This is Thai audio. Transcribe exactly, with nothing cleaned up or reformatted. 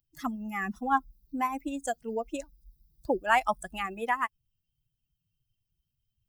ทำงานเพราะว่าแม่พี่จะรู้ว่าพี่ถูกไล่ออกจากงานไม่ได้